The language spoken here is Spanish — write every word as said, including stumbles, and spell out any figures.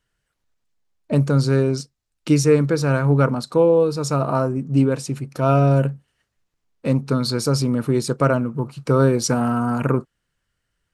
Entonces quise empezar a jugar más cosas, a, a di- diversificar. Entonces así me fui separando un poquito de esa rutina.